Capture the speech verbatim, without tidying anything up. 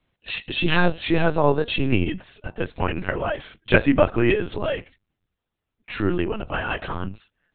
she, she has she has all that she needs at this point in her life. Jessie Buckley is like truly one of my icons.